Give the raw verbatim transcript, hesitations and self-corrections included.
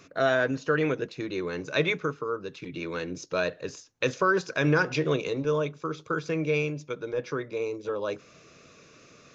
uh, I'm starting with the two D ones. I do prefer the two D ones, but as as first, I'm not generally into like first person games, but the Metroid games are like